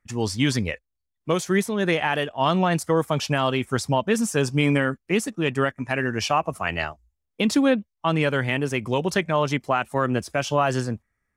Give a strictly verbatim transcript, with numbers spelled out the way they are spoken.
individuals using it. Most recently, they added online store functionality for small businesses, meaning they're basically a direct competitor to Shopify now. Intuit, on the other hand, is a global technology platform that specializes in